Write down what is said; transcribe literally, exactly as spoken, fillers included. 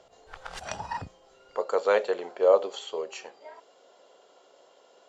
показать олимпиаду в сочи